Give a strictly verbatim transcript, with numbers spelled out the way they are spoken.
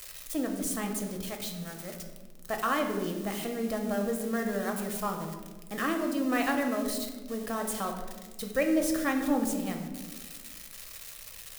Something of the science of detection, Margaret. But I believe that Henry Dunlove is the murderer of your father, and I will do my uttermost, with God's help, to bring this crime home to him.